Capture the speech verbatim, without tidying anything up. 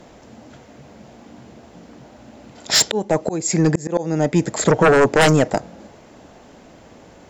что такое сильногазированный напиток фруктовая планета